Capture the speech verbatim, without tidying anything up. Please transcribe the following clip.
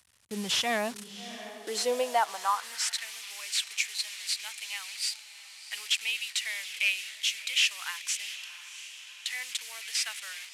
Then the sheriff, resuming that monotonous tone of voice which resembles nothing else, and which may be termed a judicial accent, turned toward the sufferer.